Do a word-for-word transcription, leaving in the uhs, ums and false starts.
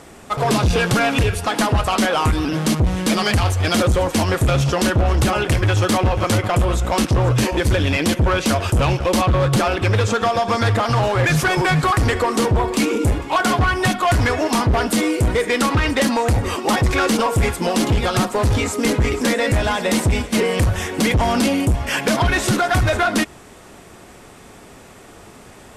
Color shape red lips like a watermelon. You know me heart, you know me soul, from me flesh to me bone. Girl, give me the sugar love and make I lose control. You're feeling any pressure, don't overload. Girl, give me the sugar love and make I know it. My friend they cut me condo bucky, other one they cut me woman panty. If they don't mind them move, white clothes no fit monkey. Girl, I for kiss me, beat me, then hell I then skin me honey. The only sugar that they got me.